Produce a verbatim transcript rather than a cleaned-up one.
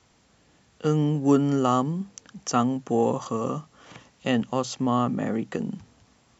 Ng Woon Lam Zhang Bohe and Osman Merican